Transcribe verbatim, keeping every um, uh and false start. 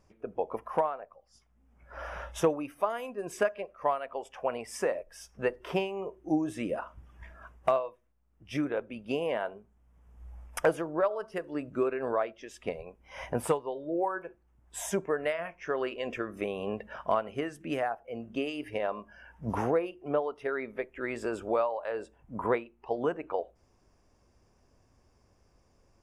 the book of Chronicles. So we find in Second Chronicles twenty-six that King Uzziah of Judah began as a relatively good and righteous king, and so the Lord supernaturally intervened on his behalf and gave him great military victories as well as great political